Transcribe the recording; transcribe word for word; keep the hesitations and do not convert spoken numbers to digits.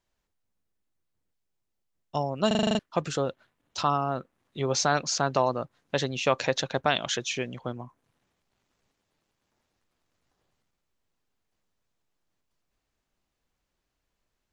哦，那好比说，它有个三三刀的，但是你需要开车开半小时去，你会吗？